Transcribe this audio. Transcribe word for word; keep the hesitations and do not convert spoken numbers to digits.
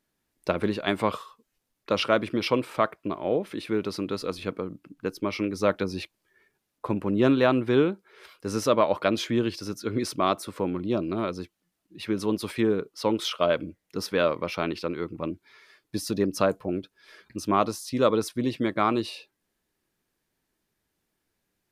da will ich einfach, da schreibe ich mir schon Fakten auf. Ich will das und das, also ich habe ja letztes Mal schon gesagt, dass ich komponieren lernen will. Das ist aber auch ganz schwierig, das jetzt irgendwie smart zu formulieren. Ne? Also ich, ich will so und so viele Songs schreiben. Das wäre wahrscheinlich dann irgendwann bis zu dem Zeitpunkt ein smartes Ziel, aber das will ich mir gar nicht